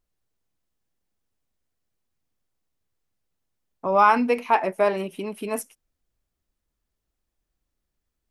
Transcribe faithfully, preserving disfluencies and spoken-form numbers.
هو عندك حق فعلا، يعني في في ناس